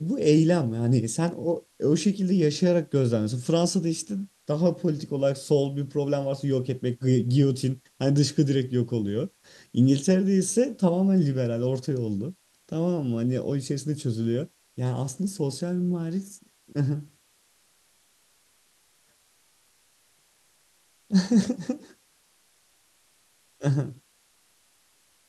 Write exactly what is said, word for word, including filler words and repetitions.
Bu eylem yani sen o o şekilde yaşayarak gözlemliyorsun. Fransa'da işte daha politik olarak sol bir problem varsa yok etmek, gı- giyotin, hani dışkı direkt yok oluyor. İngiltere'de ise tamamen liberal, orta yollu. Tamam mı? Hani o içerisinde çözülüyor. Yani aslında sosyal mimari.